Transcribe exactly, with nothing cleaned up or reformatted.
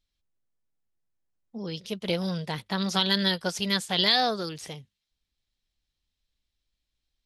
Uy, qué pregunta. ¿Estamos hablando de cocina salada o dulce?